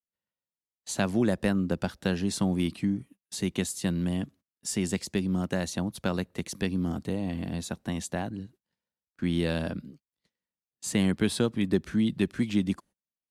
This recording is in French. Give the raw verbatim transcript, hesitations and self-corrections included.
ça vaut la peine de partager son vécu, ses questionnements, ses expérimentations. Tu parlais que tu expérimentais à un certain stade. Puis, euh, c'est un peu ça. Puis, depuis, depuis que j'ai découvert